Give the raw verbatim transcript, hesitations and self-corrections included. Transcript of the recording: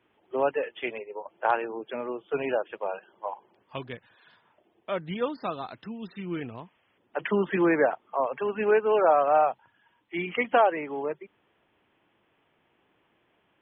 လိုအပ်တဲ့အခြေအနေတွေပေါ့ဒါတွေကိုကျွန်တော်တို့ဆွေးနွေးတာဖြစ်ပါတယ်ဟောဟုတ်ကဲ့အဲဒီဥစ္စာကအထူးအစည်းအဝေးနော်အထူးအစည်းအဝေးဗျဟောအထူးအစည်းအဝေးဆိုတာကဒီကိစ္စတွေကိုပဲ